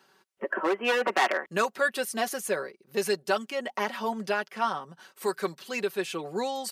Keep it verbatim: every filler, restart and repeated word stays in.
The cozier, the better. No purchase necessary. Visit Dunkin At Home dot com for complete official rules,